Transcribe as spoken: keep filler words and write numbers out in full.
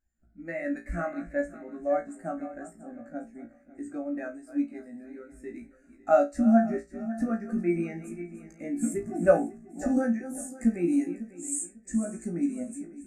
Man, the comedy festival, the largest comedy festival in the country, is going down this weekend in New York City. Uh, two hundred, two hundred comedians and six, no, two hundred comedians, two hundred comedians.